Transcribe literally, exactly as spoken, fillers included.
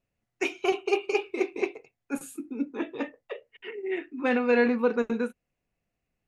Bueno, pero lo importante es